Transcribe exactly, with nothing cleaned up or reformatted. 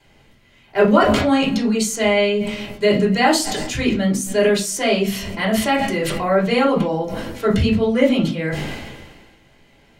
At what point do we say that the best treatments that are safe and effective are available for people living here?